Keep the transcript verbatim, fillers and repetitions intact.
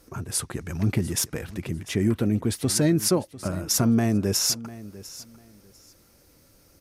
Adesso qui abbiamo anche gli esperti che ci aiutano in questo senso. Uh, Sam Mendes